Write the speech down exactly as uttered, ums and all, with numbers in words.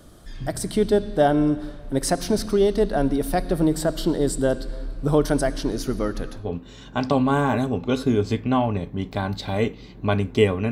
executed, then an exception is created, and the effect of an exception is that the whole transaction is reverted. ผมอันต่อมานะผมก็คือ signal เนี่ยมีการใช้ Martingale